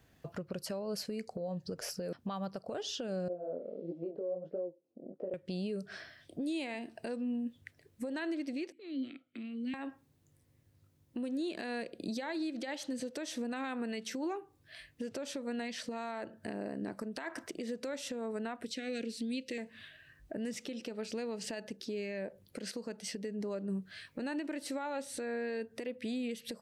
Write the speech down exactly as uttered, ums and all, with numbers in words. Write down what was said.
пропрацьовували свої комплекси. Мама також відвідувала, можливо, терапію? Ні, ем, вона не відвідувала, але мені, е, я їй вдячна за те, що вона мене чула, за те, що вона йшла е, на контакт, і за те, що вона почала розуміти, наскільки важливо все-таки прислухатись один до одного. Вона не працювала з терапією, з психологією,